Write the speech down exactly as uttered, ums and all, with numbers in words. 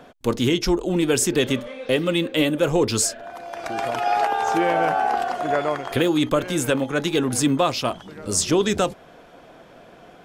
për t'i hequr universitetit emrin e Enver Hoxhës. Kreu i Partisë Demokratike Lulzim Basha zgjodhi ta